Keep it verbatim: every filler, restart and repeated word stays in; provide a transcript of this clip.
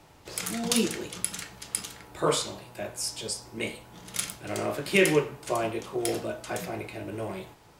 Completely. Personally, that's just me. I don't know if a kid would find it cool, but I find it kind of annoying.